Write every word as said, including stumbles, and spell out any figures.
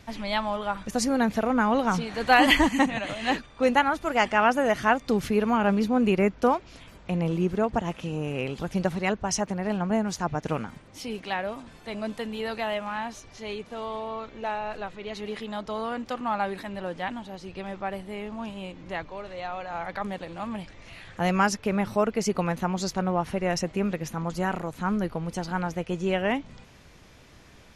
Me llamo Olga. Esto ha sido una encerrona, Olga. Sí, total. Pero bueno. Cuéntanos, porque acabas de dejar tu firma ahora mismo en directo en el libro para que el recinto ferial pase a tener el nombre de nuestra patrona. Sí, claro. Tengo entendido que además se hizo, la, la feria se originó todo en torno a la Virgen de los Llanos, así que me parece muy de acorde ahora a cambiarle el nombre. Además, qué mejor que si comenzamos esta nueva feria de septiembre, que estamos ya rozando y con muchas ganas de que llegue,